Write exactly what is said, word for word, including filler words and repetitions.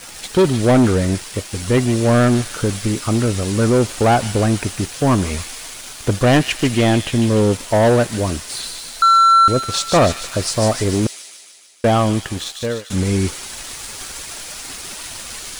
stood wondering if the big worm could be under the little flat blanket before me. The branch began to move all at once. With a start, I saw a little down to stare at me.